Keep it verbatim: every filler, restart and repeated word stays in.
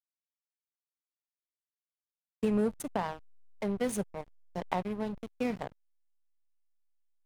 He moved about, invisible, that everyone could hear him.